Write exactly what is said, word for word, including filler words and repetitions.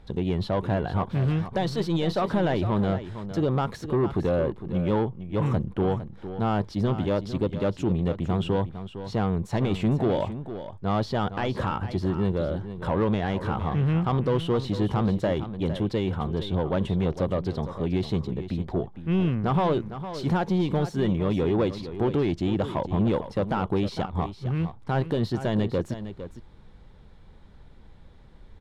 这个延烧开来哈。嗯、但事情延烧开来以后呢，这个 Max Group 的女优有很多，那其中比较几个比较著名的，比方说像采美寻果，然后像埃卡，就是那个烤肉妹埃卡哈，嗯、他们都说其实他们在演出这一行的时候，完全没有遭到这种合约陷阱的逼迫。嗯，然后其他经纪公司的女优有一位波多野结衣的好朋友叫大龟响哈，他更是在那个。